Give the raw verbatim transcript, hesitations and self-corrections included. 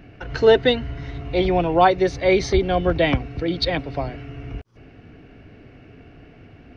clipping, and you want to write this A C number down for each amplifier.